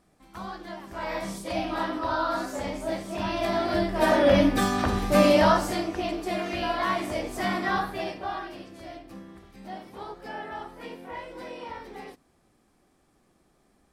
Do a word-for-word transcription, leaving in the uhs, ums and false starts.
On the first day my mom says the tail will go in. We all soon came to realise it's an awfully bonny tune. The folk are awfully friendly and